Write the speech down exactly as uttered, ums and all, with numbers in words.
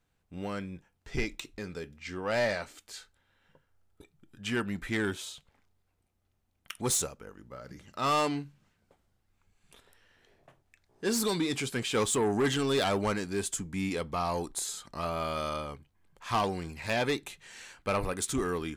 one pick in the draft, Jeremy Pierce. What's up, everybody? Um, this is going to be an interesting show. So originally I wanted this to be about uh, Halloween Havoc, but I was like, it's too early